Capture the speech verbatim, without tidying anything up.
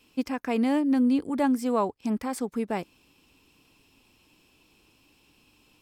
नि थाखायनो नोंनि उदां जिउआव हेंथा सौफैबाय.